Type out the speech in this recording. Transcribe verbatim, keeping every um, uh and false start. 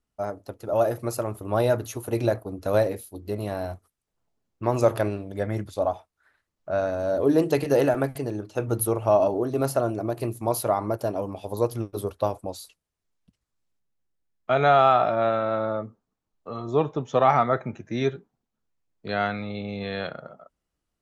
انت بتبقى واقف مثلا في المية، بتشوف رجلك وانت واقف، والدنيا المنظر كان جميل بصراحة. آه، قول لي انت كده ايه الاماكن اللي بتحب تزورها، او قول لي مثلا الاماكن في مصر عامة او المحافظات اللي زرتها في مصر. انا آه، زرت بصراحة اماكن كتير يعني.